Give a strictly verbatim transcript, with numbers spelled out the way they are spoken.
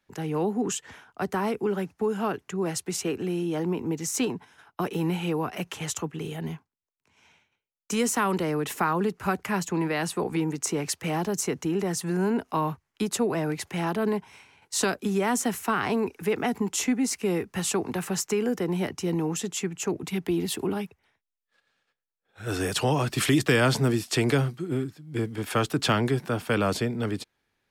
der i Aarhus, og dig, Ulrik Bodholt, du er speciallæge i almen medicin og indehaver af Kastrup Lægerne. Dearsound er jo et fagligt podcast-univers, hvor vi inviterer eksperter til at dele deres viden, og I to er jo eksperterne. Så i jeres erfaring, hvem er den typiske person, der får stillet den her diagnose type to diabetes, Ulrik? Altså, jeg tror, at de fleste af os, når vi tænker øh, ved, ved første tanke, der falder os ind, når vi